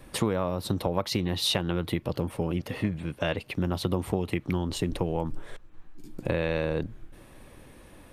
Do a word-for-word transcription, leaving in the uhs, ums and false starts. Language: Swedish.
tror jag som tar vacciner känner väl typ att de får inte huvudvärk, men alltså de får typ någon symptom. Eh,